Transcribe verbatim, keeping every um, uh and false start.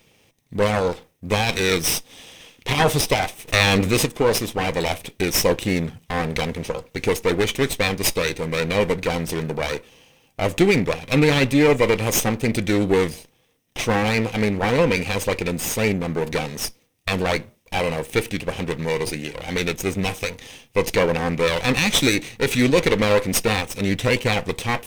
Well, that is powerful stuff, and this, of course, is why the left is so keen on gun control, because they wish to expand the state, and they know that guns are in the way of doing that. And the idea that it has something to do with crime, I mean, Wyoming has like an insane number of guns, and like, I don't know, fifty to one hundred murders a year. I mean, it's, there's nothing that's going on there. And actually, if you look at American stats, and you take out the top